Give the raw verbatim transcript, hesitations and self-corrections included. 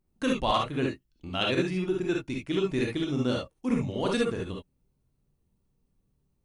പാർക്കുകൾ നഗരജീവിതത്തിന്റെ തിക്കിലും തിരക്കിലും നിന്ന് ഒരു മോചനം തരുന്നു.